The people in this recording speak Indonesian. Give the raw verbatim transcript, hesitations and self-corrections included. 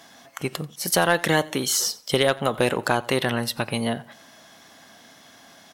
gitu secara gratis. Jadi aku nggak bayar U K T dan lain sebagainya.